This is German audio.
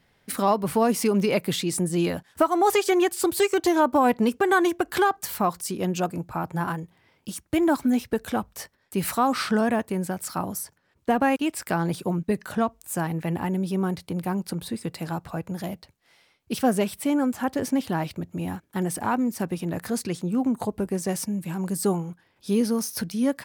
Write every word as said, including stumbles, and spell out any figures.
Frau, bevor ich Sie um die Ecke schießen sehe. »Warum muss ich denn jetzt zum Psychotherapeuten? Ich bin doch nicht bekloppt«, faucht sie ihren Joggingpartner an. »Ich bin doch nicht bekloppt.« Die Frau schleudert den Satz raus. Dabei geht's gar nicht um bekloppt sein, wenn einem jemand den Gang zum Psychotherapeuten rät. Ich war sechzehn und hatte es nicht leicht mit mir. Eines Abends habe ich in der christlichen Jugendgruppe gesessen, wir haben gesungen. »Jesus, zu dir